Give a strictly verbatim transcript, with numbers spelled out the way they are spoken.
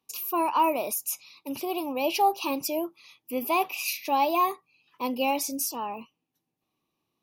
for artists, including Rachel Cantu, Vivek Shraya, and Garrison Starr.